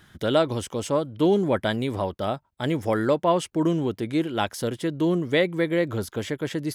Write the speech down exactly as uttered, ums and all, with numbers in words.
धबधला घसघसो दोन वटांनी व्हांवता आनी व्हडलो पावस पडून वतकीर लागसारचे दोन वेगवेगळे घसघशे कशे दिसतात.